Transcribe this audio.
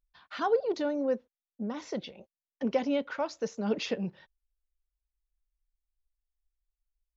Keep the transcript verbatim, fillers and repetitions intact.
How are you doing with messaging and getting across this notion?